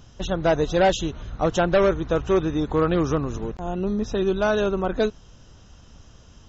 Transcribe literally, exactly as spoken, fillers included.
شم دا چې راشي او چانده ورکړي تر څو د دې کورنۍ ژوند وژغوري. نوم مې سید الله دی او د مرکز